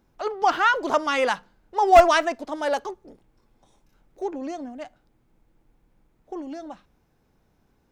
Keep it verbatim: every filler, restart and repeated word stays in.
มาห้ามกูทำไมล่ะมาโวยวายใส่กูทำไมล่ะก็พูดรู้เรื่องแล้วเนี่ยพูดรู้เรื่องป่ะ